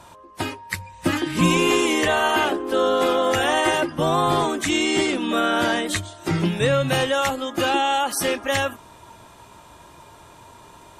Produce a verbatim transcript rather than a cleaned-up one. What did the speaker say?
Hirato é bom demais. O meu melhor lugar sempre é...